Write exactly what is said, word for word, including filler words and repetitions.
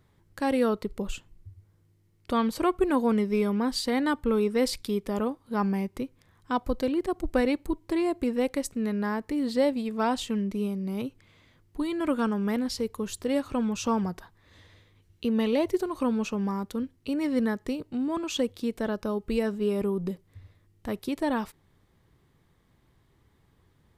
Καριότυπος. Το ανθρώπινο γονιδίωμα σε ένα απλοειδές κύτταρο, γαμέτη, αποτελείται από περίπου τρία επί δέκα στην ενάτη ζεύγη βάσεων ντι εν έι που είναι οργανωμένα σε είκοσι τρία χρωμοσώματα. Η μελέτη των χρωμοσωμάτων είναι δυνατή μόνο σε κύτταρα τα οποία διαιρούνται. Τα κύτταρα